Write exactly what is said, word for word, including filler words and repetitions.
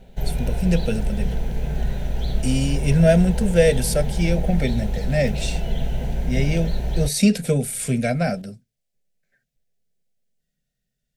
Um pouquinho depois da pandemia. E ele não é muito velho, só que eu comprei ele na internet. E aí eu, eu sinto que eu fui enganado.